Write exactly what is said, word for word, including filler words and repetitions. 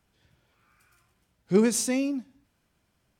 Who has seen?